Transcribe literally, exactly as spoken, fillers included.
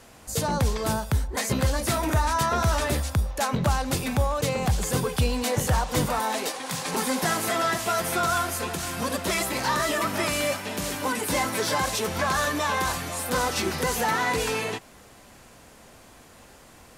На земле найдем рай, там пальмы и море, за буки не заплывай. Будем танцевать под солнцем, будут песни о любви, будет сердце жарче пламя с ночи до зари.